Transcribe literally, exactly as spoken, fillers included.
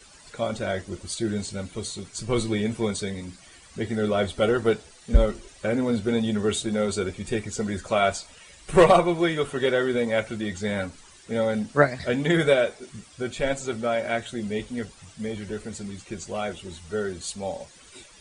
contact with the students, and I'm supposedly influencing and making their lives better. But you know, anyone who's been in university knows that if you take somebody's class, probably you'll forget everything after the exam. You know, and right. I knew that the chances of my actually making a major difference in these kids' lives was very small.